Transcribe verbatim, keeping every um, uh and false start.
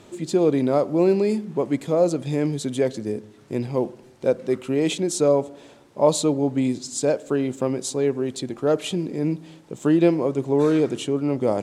futility not willingly, but because of him who subjected it, in hope that the creation itself also will be set free from its slavery to the corruption in the freedom of the glory of the children of God.